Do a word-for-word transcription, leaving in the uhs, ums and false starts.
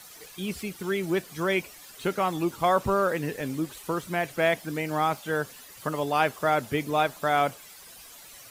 E C three with Drake took on Luke Harper and, and Luke's first match back to the main roster in front of a live crowd, big live crowd.